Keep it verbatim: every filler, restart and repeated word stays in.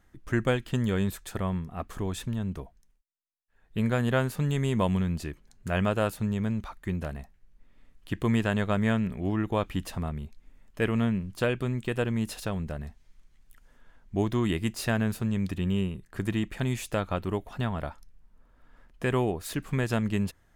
불밝힌 여인숙처럼 앞으로 십 년도. 인간이란 손님이 머무는 집, 날마다 손님은 바뀐다네. 기쁨이 다녀가면 우울과 비참함이, 때로는 짧은 깨달음이 찾아온다네. 모두 예기치 않은 손님들이니 그들이 편히 쉬다 가도록 환영하라. 때로 슬픔에 잠긴